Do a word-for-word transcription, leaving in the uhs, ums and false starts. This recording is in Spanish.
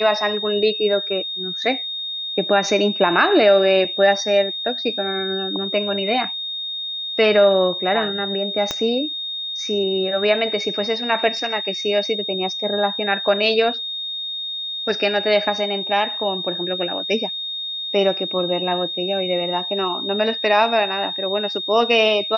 llevas algún líquido que, no sé, que pueda ser inflamable o que pueda ser tóxico, no, no, no tengo ni idea. Pero claro, en un ambiente así, si obviamente si fueses una persona que sí o sí te tenías que relacionar con ellos, pues que no te dejasen entrar con, por ejemplo, con la botella. Pero que por ver la botella, hoy de verdad que no, no me lo esperaba para nada. Pero bueno, supongo que tú